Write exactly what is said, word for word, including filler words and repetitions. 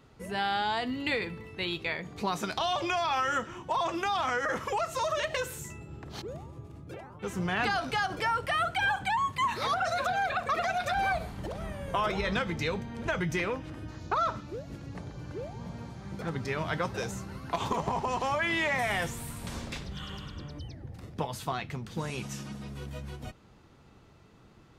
The noob. There you go. Plus an- Oh no! Oh no! What's all this? This is mad. Go, go, go, go, go, go, go! I'm gonna do it! I'm gonna do it! Oh yeah, no big deal. No big deal. Ah! No big deal. I got this. Oh yes! Boss fight complete.